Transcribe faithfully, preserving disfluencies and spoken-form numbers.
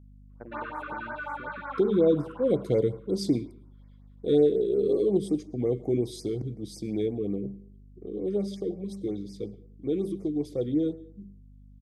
Tô ligado. Ah, cara, assim, é, eu não sou, tipo, o maior conhecedor do cinema, não. Eu já assisti algumas coisas, sabe? Menos do que eu gostaria,